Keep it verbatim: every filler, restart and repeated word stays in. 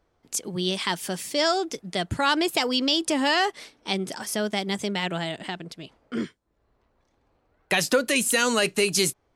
we have fulfilled the promise that we made to her, and so that nothing bad will ha- happen to me. Guys, don't they sound like they just